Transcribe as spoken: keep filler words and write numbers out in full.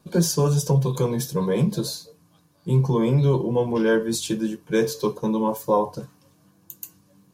Pessoas estão tocando instrumentos? Incluindo uma mulher vestida de preto tocando uma flauta.